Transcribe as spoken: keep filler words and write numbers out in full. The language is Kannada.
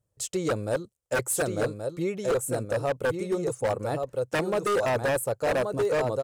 H T M L, X M L, P D F ನಂತಹ ಪ್ರತಿಯೊಂದು ಫಾರ್ಮ್ಯಾಟ್ ತಮ್ಮದೇ ಆದ ಸಕಾರಾತ್ಮಕ